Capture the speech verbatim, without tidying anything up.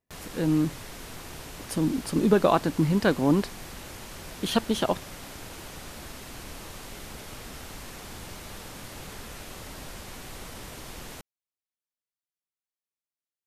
ähm, zum, zum übergeordneten Hintergrund. Ich habe mich auch